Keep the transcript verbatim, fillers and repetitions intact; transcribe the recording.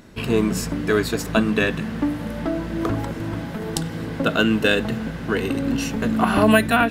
Kings, there was just undead. The undead range. And, oh my gosh!